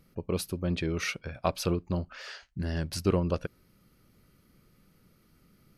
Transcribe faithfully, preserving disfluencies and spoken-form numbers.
po prostu będzie już absolutną bzdurą, dlatego